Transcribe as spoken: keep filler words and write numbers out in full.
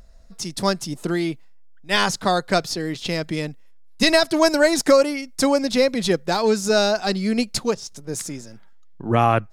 twenty twenty-three NASCAR Cup Series champion. Didn't have to win the race, Cody, to win the championship. That was uh, a unique twist this season. Rod,